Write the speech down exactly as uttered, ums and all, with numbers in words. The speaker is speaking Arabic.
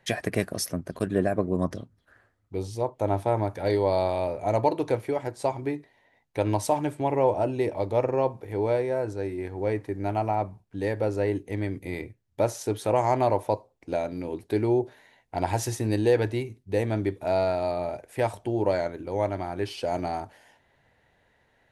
مش احتكاك اصلا، انت كل لعبك بمضرب. بالظبط انا فاهمك، ايوه. انا برضو كان في واحد صاحبي كان نصحني في مره وقال لي اجرب هوايه زي هوايه ان انا العب لعبه زي الام ام اي، بس بصراحه انا رفضت لان قلت له انا حاسس ان اللعبه دي دايما بيبقى فيها خطوره، يعني اللي هو انا معلش انا